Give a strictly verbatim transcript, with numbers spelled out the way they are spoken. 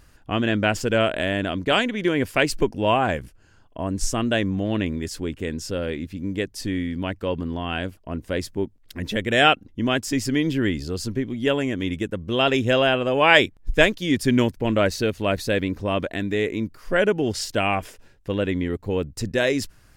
I'm an ambassador, and I'm going to be doing a Facebook Live on Sunday morning this weekend. So if you can get to Mike Goldman Live on Facebook and check it out, you might see some injuries or some people yelling at me to get the bloody hell out of the way. Thank you to North Bondi Surf Life Saving Club and their incredible staff for letting me record today's